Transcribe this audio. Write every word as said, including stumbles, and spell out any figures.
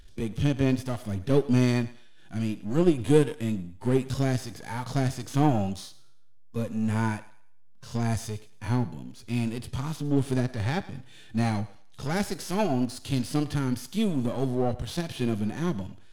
Big Pimpin', stuff like Dope Man. I mean, really good and great classics, out classic songs, but not classic albums. And it's possible for that to happen. Now, classic songs can sometimes skew the overall perception of an album.